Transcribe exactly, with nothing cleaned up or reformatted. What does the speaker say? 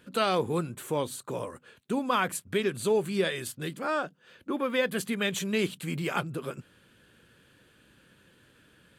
Der Hund, Foscor. Du magst Bill so, wie er ist, nicht wahr? Du bewertest die Menschen nicht wie die anderen.